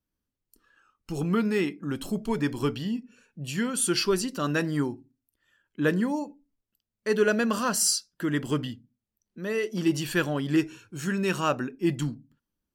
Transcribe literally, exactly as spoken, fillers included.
Pour mener le troupeau des brebis, Dieu se choisit un agneau. L'agneau est de la même race que les brebis, mais il est différent, il est vulnérable et doux.